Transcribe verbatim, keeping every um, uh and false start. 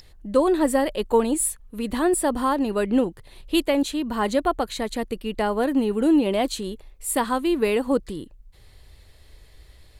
दोन हजार एकोणीस विधानसभा निवडणूक ही त्यांची भाजप पक्षाच्या तिकिटावर निवडून येण्याची सहावी वेळ होती.